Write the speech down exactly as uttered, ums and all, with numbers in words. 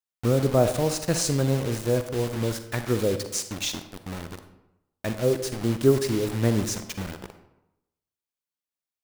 Murder by false testimony is therefore the most aggravated species of murder, and Oates had been guilty of many such murders.